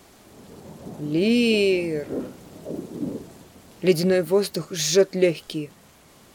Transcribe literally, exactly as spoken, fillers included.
Лир. Ледяной воздух жжет легкие.